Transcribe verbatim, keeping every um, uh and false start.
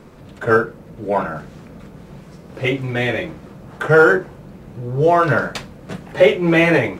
Kurt Warner. Peyton Manning. Kurt Warner. Peyton Manning.